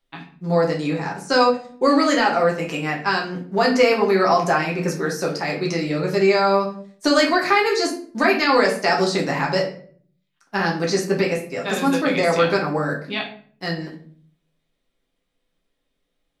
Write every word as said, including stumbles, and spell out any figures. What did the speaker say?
more than you have. So we're really not overthinking it. Um, one day when we were all dying because we were so tight, we did a yoga video. So like we're kind of just, right now we're establishing the habit, um, which is the biggest deal. Because once the we're there, deal. we're going to work. Yep. And